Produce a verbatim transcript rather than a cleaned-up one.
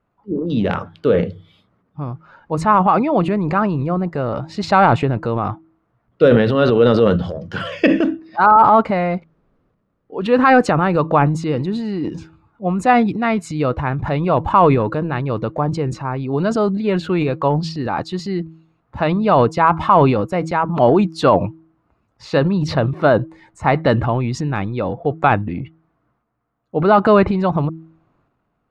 故意啦，对。嗯，我插的话，因为我觉得你刚刚引用那个是萧亚轩的歌吗？对，没错，那首歌那时候很红。啊、oh, ，OK。我觉得他有讲到一个关键，就是我们在那一集有谈朋友、炮友跟男友的关键差异。我那时候列出一个公式啦，就是朋友加炮友再加某一种神秘成分，才等同于是男友或伴侣。我不知道各位听众同不